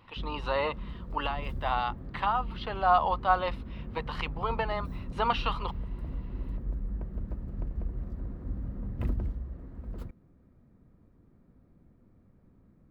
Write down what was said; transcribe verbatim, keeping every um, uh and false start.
כשאני אזהה אולי את הקו של האות א' ואת החיבורים ביניהם, זה מה שאנחנו...